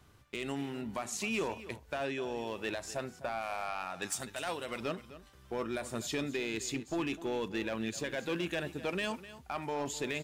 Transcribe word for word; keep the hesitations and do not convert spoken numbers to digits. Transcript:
en un vacío estadio de la Santa del Santa Laura, perdón, por la sanción de sin público de la Universidad Católica en este torneo. Ambos elencos